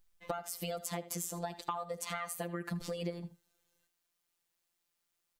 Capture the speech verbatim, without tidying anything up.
Box field type to select all the tasks that were completed.